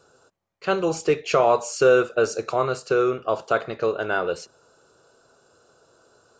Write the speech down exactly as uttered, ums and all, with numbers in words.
Candlestick charts serve as a cornerstone of technical analysis.